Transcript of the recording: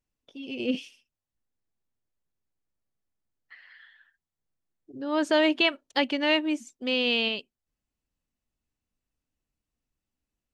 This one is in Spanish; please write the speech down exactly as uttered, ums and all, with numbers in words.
¿Qué? No, ¿sabes qué? Aquí una vez mis, me